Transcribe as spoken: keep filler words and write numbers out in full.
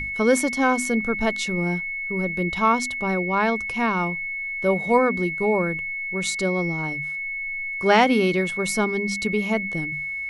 Felicitas and Perpetua, who had been tossed by a wild cow, though horribly gored, were still alive. Gladiators were summoned to behead them.